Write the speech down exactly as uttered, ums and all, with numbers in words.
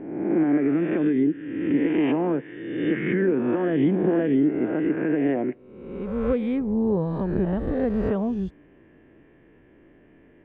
un magasin de cœur de ville. Les gens circulent dans la ville pour la ville, et ça c'est très agréable. Et vous voyez, vous, en tant que maire, la différence